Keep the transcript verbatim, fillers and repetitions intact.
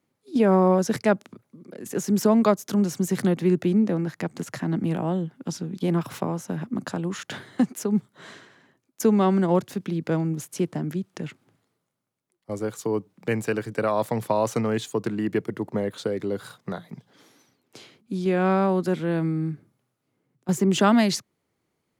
Ja, also ich glaube, also im Song geht es darum, dass man sich nicht will binden und ich glaube, das kennen wir alle. Also je nach Phase hat man keine Lust, zum, zum an einem Ort zu verbleiben und es zieht einem weiter. Also echt so, wenn es in der Anfangsphase noch ist von der Liebe, aber du merkst eigentlich, nein. Ja, oder ähm, also im Charme ist